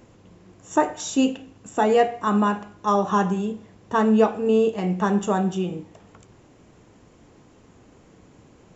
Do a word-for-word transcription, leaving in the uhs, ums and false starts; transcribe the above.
Sheikh Syed Ahmad Al Hadi Tan Yeok Nee and Tan Chuan Jin